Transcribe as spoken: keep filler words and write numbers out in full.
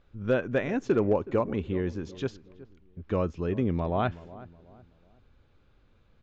The the answer to what got me here is it's just God's leading in my life.